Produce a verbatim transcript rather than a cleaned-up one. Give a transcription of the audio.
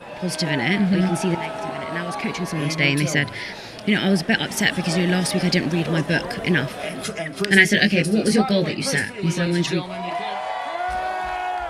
positive in it, mm-hmm. or you can see the negative in it. And I was coaching someone today and they said, you know, I was a bit upset because you know, last week I didn't read my book enough. And I said, okay, what was your goal that you set? He said, I wanted to read